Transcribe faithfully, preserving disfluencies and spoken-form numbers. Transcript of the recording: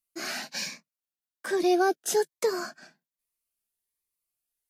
これはちょっと。